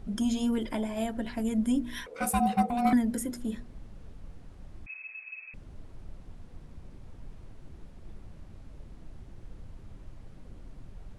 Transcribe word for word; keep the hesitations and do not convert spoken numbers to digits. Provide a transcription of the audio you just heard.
الدي جي والالعاب والحاجات دي، بحيث ان احنا كلنا نتبسط فيها.